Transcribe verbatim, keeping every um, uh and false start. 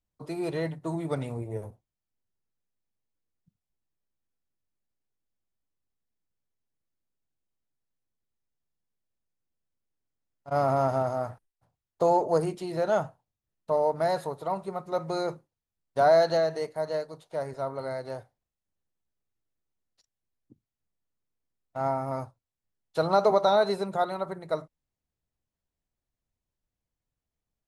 होती हुई red to भी बनी हुई है। हाँ हाँ हाँ हाँ। तो वही चीज है ना। तो मैं सोच रहा हूँ कि मतलब जाया जाए, देखा जाए, कुछ क्या हिसाब लगाया जाए। हाँ हाँ। चलना तो बताना जिस दिन खाली होना, फिर निकल।